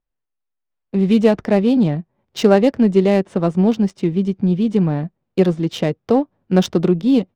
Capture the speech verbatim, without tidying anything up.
В виде откровения человек наделяется возможностью видеть невидимое и различать то, на что другие